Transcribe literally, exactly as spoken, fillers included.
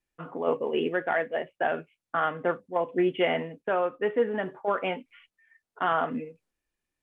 globally, regardless of um, the world region. So this is an important um,